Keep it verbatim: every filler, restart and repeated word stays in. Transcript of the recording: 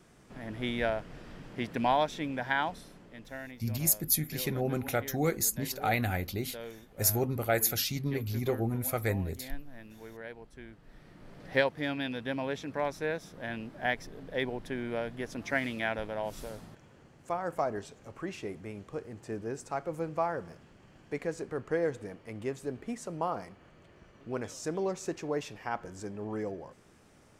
Die diesbezügliche Nomenklatur ist nicht einheitlich. Es wurden bereits verschiedene Gliederungen verwendet. Firefighters appreciate being put into this type of environment because it prepares them and gives them peace of mind when a similar situation happens in the real world.